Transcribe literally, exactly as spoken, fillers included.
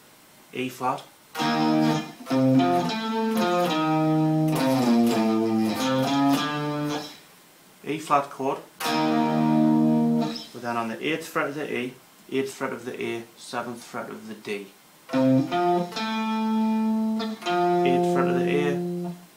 E flat, E flat chord, but then on the eighth fret of the E, eighth fret of the A, seventh fret of the D. eighth fret of the A,